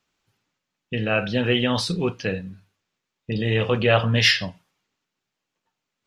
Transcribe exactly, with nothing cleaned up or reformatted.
Et la bienveillance hautaine, et les regards méchants